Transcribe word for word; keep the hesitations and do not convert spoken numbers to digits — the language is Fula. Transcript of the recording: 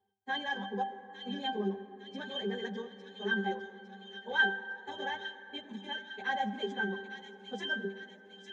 taaniraɗo makko ba yimmiyato wonno jimanñoɗo e galle lajjo to laamu kayo o wawi tawtoraɗi ɓe kuɗi final e aadaji guila e cukago makko ko caggal ɗum